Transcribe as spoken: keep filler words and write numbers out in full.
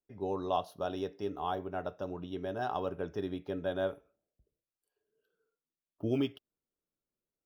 கோல்ட்லாக்ஸ் வலயத்தின் ஆய்வு நடத்த முடியும் என அவர்கள் தெரிவிக்கின்றனர். பூமிக்கு